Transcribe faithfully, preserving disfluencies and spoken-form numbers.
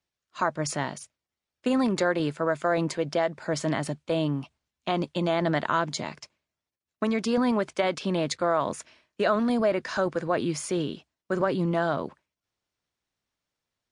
Harper says, feeling dirty for referring to a dead person as a thing, an inanimate object. When you're dealing with dead teenage girls, the only way to cope with what you see, with what you know,